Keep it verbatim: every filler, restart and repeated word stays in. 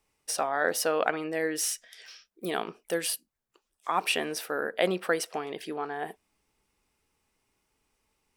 are. So, I mean, there's, you know, there's options for any price point if you want to